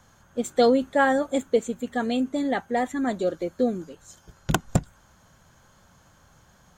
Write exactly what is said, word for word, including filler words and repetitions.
Está ubicado específicamente en la Plaza Mayor de Tumbes.